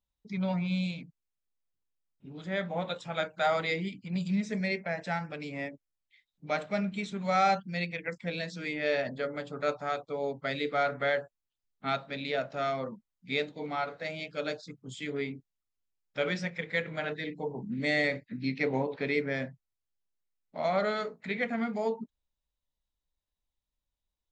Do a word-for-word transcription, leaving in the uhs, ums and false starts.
तीनों ही मुझे बहुत अच्छा लगता है और यही इन्हीं इन्हीं से मेरी पहचान बनी है। बचपन की शुरुआत मेरी क्रिकेट खेलने से हुई है। जब मैं छोटा था तो पहली बार बैट हाथ में लिया था और गेंद को मारते ही एक अलग सी खुशी हुई। तभी से क्रिकेट मेरे दिल को में दिल के बहुत करीब है। और क्रिकेट हमें बहुत